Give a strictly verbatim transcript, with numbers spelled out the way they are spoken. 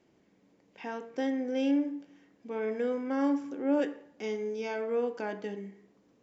Pelton Link Bournemouth Road and Yarrow Garden